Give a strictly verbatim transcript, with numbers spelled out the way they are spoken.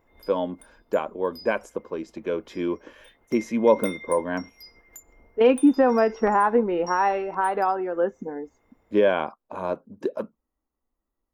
film dot org. That's the place to go to. Casey, welcome to the program. Thank you so much for having me. Hi, hi to all your listeners. Yeah, uh, th-